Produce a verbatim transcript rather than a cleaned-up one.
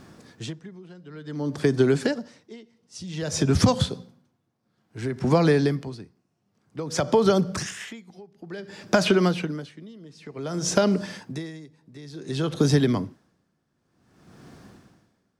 J'ai plus besoin de le démontrer, de le faire. Et si j'ai assez de force, je vais pouvoir l'imposer. Donc ça pose un très gros problème, pas seulement sur le masculin, mais sur l'ensemble des, des, des autres éléments.